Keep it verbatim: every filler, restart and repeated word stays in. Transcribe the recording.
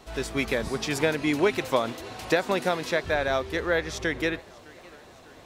this weekend, which is going to be wicked fun. Definitely come and check that out. Get registered, get it.